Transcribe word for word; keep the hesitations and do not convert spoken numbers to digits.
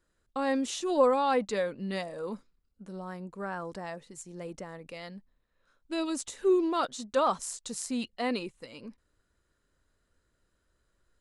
I'm sure I don't know, the lion growled out as he lay down again. There was too much dust to see anything.